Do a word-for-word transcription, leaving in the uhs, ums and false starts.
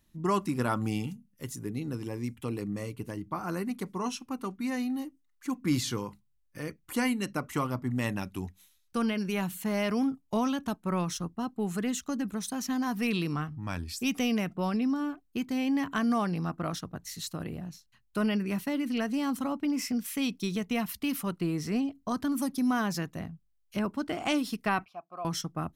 πρώτη γραμμή, έτσι δεν είναι, δηλαδή οι Πτολεμαίοι και τα λοιπά, αλλά είναι και πρόσωπα τα οποία είναι πιο πίσω. Ε, ποια είναι τα πιο αγαπημένα του? Τον ενδιαφέρουν όλα τα πρόσωπα που βρίσκονται μπροστά σε ένα δίλημμα. Μάλιστα. Είτε είναι επώνυμα, είτε είναι ανώνυμα πρόσωπα της ιστορίας. Τον ενδιαφέρει δηλαδή η ανθρώπινη συνθήκη, γιατί αυτή φωτίζει όταν δοκιμάζεται. Ε, οπότε έχει κάποια πρόσωπα